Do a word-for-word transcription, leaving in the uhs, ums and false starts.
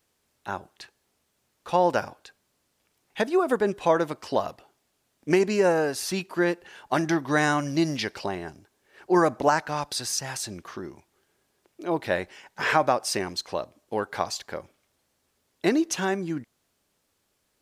out. Called out. Have you ever been part of a club? Maybe a secret underground ninja clan or a Black Ops assassin crew. Okay, how about Sam's Club or Costco? Anytime you